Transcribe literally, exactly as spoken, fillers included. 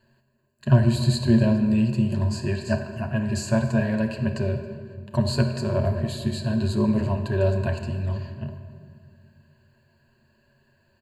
Augustus tweeduizend negentien gelanceerd. Ja, ja. En gestart eigenlijk met het concept uh, augustus, hè, de zomer van tweeduizend achttien dan. Ja.